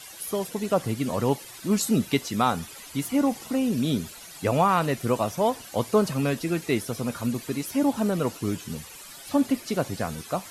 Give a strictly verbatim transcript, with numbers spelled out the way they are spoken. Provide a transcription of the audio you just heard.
소비가 되긴 어려울 수는 있겠지만 이 세로 프레임이 영화 안에 들어가서 어떤 장면을 찍을 때 있어서는 감독들이 세로 화면으로 보여주는 선택지가 되지 않을까?